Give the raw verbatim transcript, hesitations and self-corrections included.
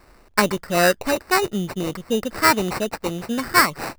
I declare it quite frightened me to think of having such things in the house.